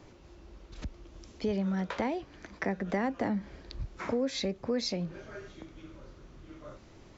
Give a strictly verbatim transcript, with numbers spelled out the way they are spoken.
перемотай когда то кушай кушай